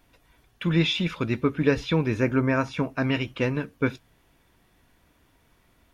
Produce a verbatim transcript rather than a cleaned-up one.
Tous les chiffres des populations des agglomérations américaines peuvent